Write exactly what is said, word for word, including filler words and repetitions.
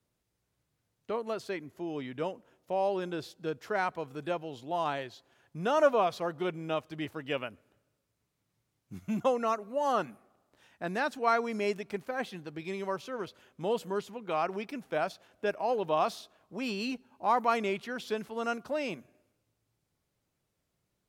Don't let Satan fool you. Don't fall into the trap of the devil's lies. None of us are good enough to be forgiven. No, not one. And that's why we made the confession at the beginning of our service. Most merciful God, we confess that all of us, we are by nature sinful and unclean.